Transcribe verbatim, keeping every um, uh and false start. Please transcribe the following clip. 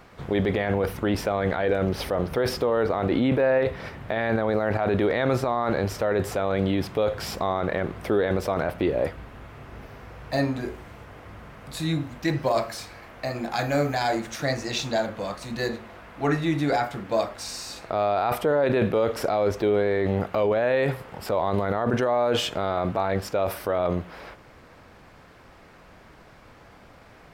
We began with reselling items from thrift stores onto eBay, and then we learned how to do Amazon and started selling used books on through Amazon F B A. And so you did books, and I know now you've transitioned out of books. You did, what did you do after books? Uh, after I did books, I was doing O A, so online arbitrage, um, buying stuff from